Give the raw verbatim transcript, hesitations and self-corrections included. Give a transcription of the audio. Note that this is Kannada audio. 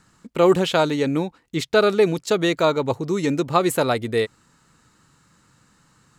ಪ್ರೌಢಶಾಲೆಯನ್ನು ಇಷ್ಟರಲ್ಲೇ ಮುಚ್ಚಬೇಕಾಗಬಹುದು ಎಂದು ಭಾವಿಸಲಾಗಿದೆ.